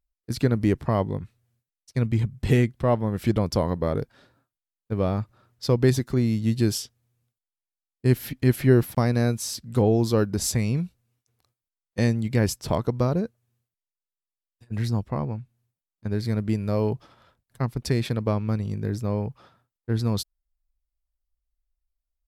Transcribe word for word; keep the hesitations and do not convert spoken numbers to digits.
it's going to be a problem. It's going to be a big problem if you don't talk about it. Diba? So basically, you just, if if your finance goals are the same and you guys talk about it, then there's no problem. And there's going to be no confrontation about money. And there's no, there's no